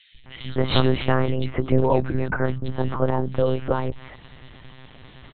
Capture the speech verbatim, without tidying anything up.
The sun is shining, so do open your curtains and put out those lights.